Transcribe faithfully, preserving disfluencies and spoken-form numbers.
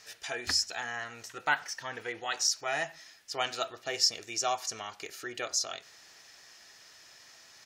post, and the back's kind of a white square, so I ended up replacing it with these aftermarket three dot sights.